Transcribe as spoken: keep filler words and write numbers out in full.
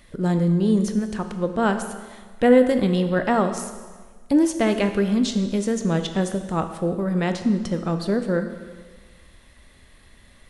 London means from the top of a bus, better than anywhere else. And this vague apprehension is as much as the thoughtful or imaginative observer